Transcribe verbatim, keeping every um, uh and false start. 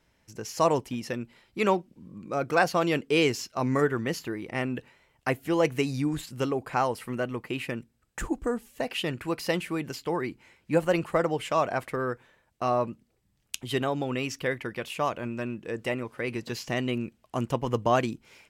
the subtleties. And, you know, uh, Glass Onion is a murder mystery. And I feel like they used the locales from that location to perfection to accentuate the story. You have that incredible shot after um, Janelle Monáe's character gets shot, and then uh, Daniel Craig is just standing on top of the body.